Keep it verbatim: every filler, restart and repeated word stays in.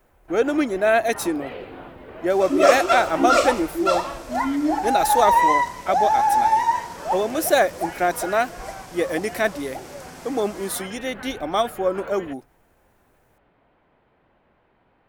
Wenum nyinaa akyi no, yɛwɔ beae a amanpanimfoɔ ne n'asoafoɔ abɔ atenae. Ɛwɔ mu sɛ nkratena yɛ anikadeɛ, mmom nsuyiri di ɔmanfoɔ no awu.